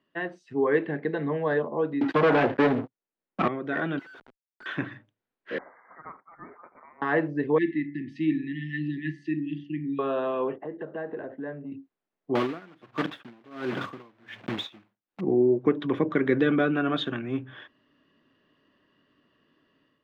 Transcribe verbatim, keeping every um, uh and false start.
ناس هوايتها كده إن هو يقعد يتفرج على الفيلم. آه، ده أنا عايز هواية التمثيل، إن أنا عايز أمثل وأخرج و- والحتة بتاعت الأفلام دي. والله أنا فكرت في موضوع الإخراج مش التمثيل، وكنت بفكر جدا بقى إن أنا مثلا إيه